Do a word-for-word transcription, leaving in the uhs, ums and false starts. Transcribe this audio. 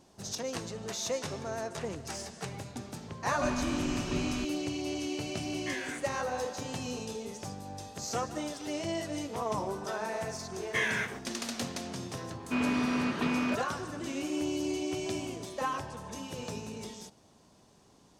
It's changing the shape of my face. Allergies, allergies. Something's living on my skin. Doctor, please, doctor, please.